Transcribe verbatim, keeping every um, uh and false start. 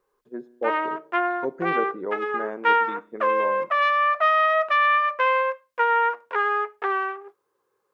his bottle, hoping that the old man would leave him alone.